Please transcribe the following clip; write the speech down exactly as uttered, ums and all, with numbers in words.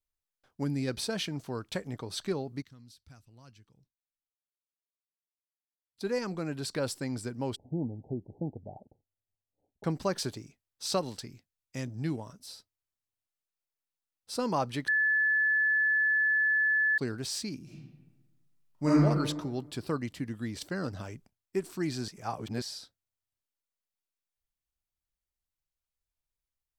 when the obsession for technical skill becomes pathological. Today I'm going to discuss things that most humans hate to think about: complexity, subtlety, and nuance. Some objects are clear to see. When water's cooled to thirty-two degrees Fahrenheit, it freezes the outness.